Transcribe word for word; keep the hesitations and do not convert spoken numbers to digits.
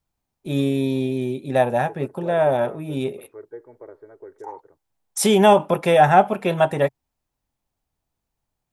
Y, y la verdad, la Súper fuerte, película, súper, súper uy, fuerte en comparación a cualquier otro. sí, no, porque, ajá, porque el material